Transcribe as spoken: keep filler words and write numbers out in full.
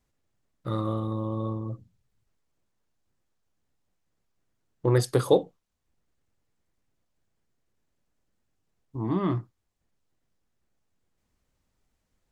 Ah, ¿un espejo? Mm,